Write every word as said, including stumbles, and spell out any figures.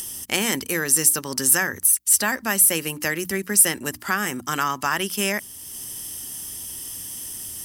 and irresistible desserts. Start by saving thirty-three percent with Prime on all body care.